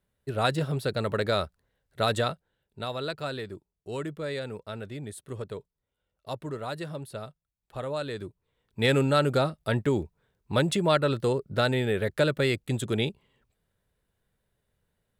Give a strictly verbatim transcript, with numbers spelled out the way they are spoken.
రాజహంస కనపడగా రాజా, నావల్ల కాలేదు, ఓడిపోయాను అన్నది నిస్పృహతో, అప్పుడు రాజహంస ఫరవాలేదు, నేనున్నానుగా అంటూ మంచి మాటలతో దానిని రెక్కలపై ఎక్కించుకుని.